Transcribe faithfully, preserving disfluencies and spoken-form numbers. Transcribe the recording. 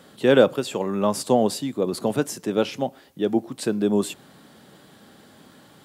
Quelle après sur l'instant aussi, quoi, parce qu'en fait c'était vachement, il y a beaucoup de scènes d'émotion.